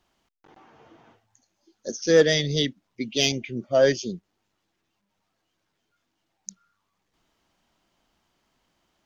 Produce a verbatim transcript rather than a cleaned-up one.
At thirteen, he began composing.